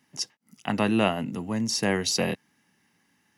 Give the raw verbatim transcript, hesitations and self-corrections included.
And I learned that when Sarah said,